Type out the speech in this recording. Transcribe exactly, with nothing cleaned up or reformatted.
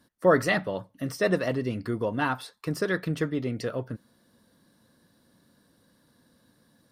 For example, instead of editing Google Maps, consider contributing to open